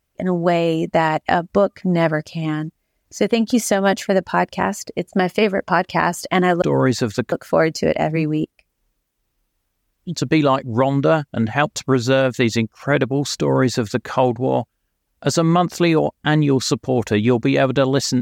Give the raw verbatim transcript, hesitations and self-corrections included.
in a way that a book never can. So thank you so much for the podcast. It's my favorite podcast, and I look, Stories of the... look forward to it every week. To be like Rhonda and help to preserve these incredible stories of the Cold War, as a monthly or annual supporter, you'll be able to listen